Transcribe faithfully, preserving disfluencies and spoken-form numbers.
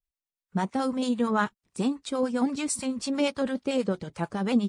また梅色は全長よんじゅっセンチメートル程度と高めに